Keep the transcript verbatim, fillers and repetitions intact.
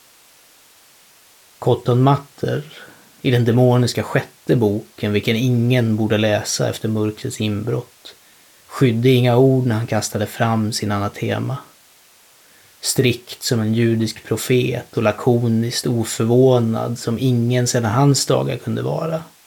Cotton Mather i den demoniska sjätte boken, vilken ingen borde läsa efter mörkrets inbrott, skydde inga ord när han kastade fram sin anatema. Strikt som en judisk profet och lakoniskt oförvånad som ingen sedan hans dagar kunde vara,